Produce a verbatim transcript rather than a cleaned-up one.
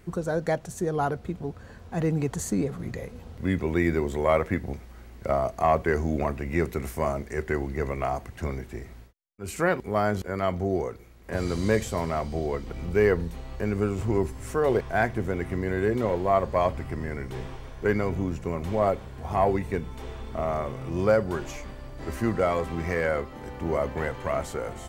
because I got to see a lot of people I didn't get to see every day. We believe there was a lot of people uh, out there who wanted to give to the fund if they were given the opportunity. The strength lies in our board and the mix on our board. They are individuals who are fairly active in the community. They know a lot about the community. They know who's doing what, how we can uh, leverage the few dollars we have through our grant process.